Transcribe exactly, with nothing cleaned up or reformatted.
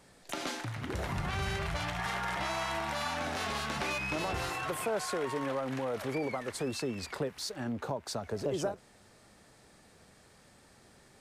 The first series, In Your Own Words, was all about the two C's, clips and cocksuckers. Is that